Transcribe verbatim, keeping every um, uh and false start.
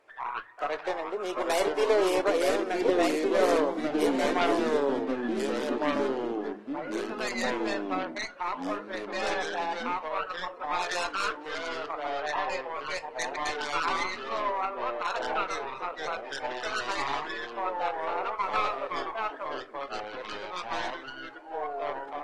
కరెక్టేనండి. మీకు నైరుతిలో ఏముందండి? నైరుతిలో ఏం నిర్మాణాలు ఏం నిర్మాణాలు